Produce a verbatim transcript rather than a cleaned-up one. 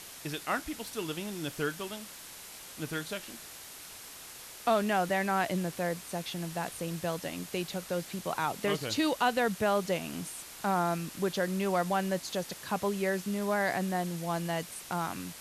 Is it? Aren't people still living in the third building? In the third section? Oh, no, they're not in the third section of that same building. They took those people out. There's okay. two other buildings, um, which are newer. One that's just a couple years newer, and then one that's um,